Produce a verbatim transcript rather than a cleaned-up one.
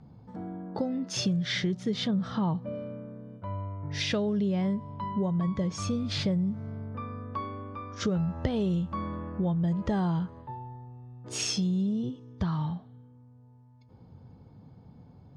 恭请十字圣号，收敛我们的心神，准备我们的祈祷。